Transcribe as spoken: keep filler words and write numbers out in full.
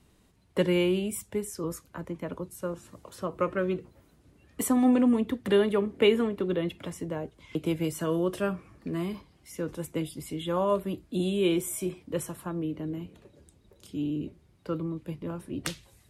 Três pessoas atentaram contra sua, sua própria vida. Esse é um número muito grande, é um peso muito grande para a cidade. E teve essa outra, né? Esse outro acidente desse jovem e esse dessa família, né? Que todo mundo perdeu a vida.